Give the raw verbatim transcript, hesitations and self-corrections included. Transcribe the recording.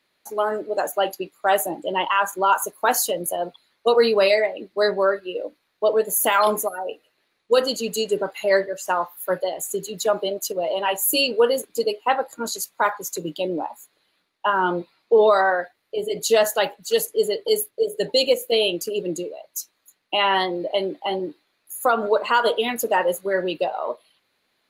to learn what that's like to be present. And I asked lots of questions of, what were you wearing? Where were you? What were the sounds like? What did you do to prepare yourself for this? Did you jump into it? And I see, what is, do they have a conscious practice to begin with? Um, or is it just like, just, is it, is, is the biggest thing to even do it? And, and, and from what, how they answer that is where we go.